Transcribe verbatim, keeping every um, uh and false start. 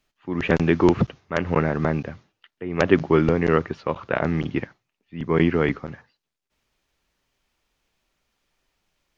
فروشنده گفت: من هنرمندم. قیمت گلدانی را که ساخته‌ام میگیرم. زیبایی رایگان است.